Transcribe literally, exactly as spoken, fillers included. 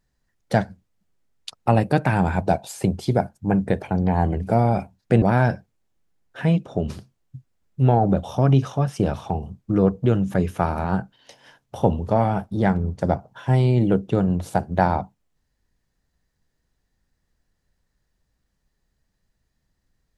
จากอะไรก็ตามอะครับแบบสิ่งที่แบบมันเกิดพลังงานมันก็เป็นว่าให้ผมมองแบบข้อดีข้อเสียของรถยนต์ไฟฟ้าผมก็ยังจะแบบให้รถยนต์สันดาป